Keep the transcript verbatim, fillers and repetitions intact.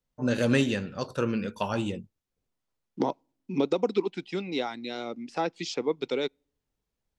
نغميا اكتر من ايقاعيا. ما ما ده برضو الاوتو تيون يعني مساعد فيه الشباب بطريقه